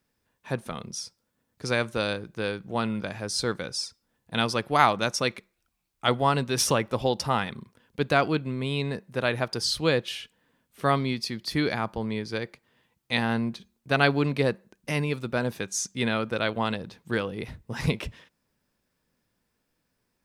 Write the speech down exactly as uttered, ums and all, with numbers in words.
headphones because I have the the one that has service. And I was like, wow, that's like, I wanted this like the whole time. But that would mean that I'd have to switch from YouTube to Apple Music, and then I wouldn't get any of the benefits, you know, that I wanted, really. Like,